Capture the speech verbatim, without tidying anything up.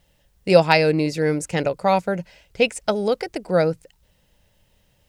The Ohio Newsroom's Kendall Crawford takes a look at the growth